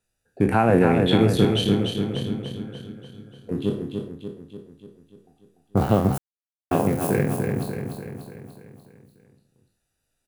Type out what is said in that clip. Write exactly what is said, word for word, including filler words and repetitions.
对他来讲也是个损失。啊，对对对对对对对。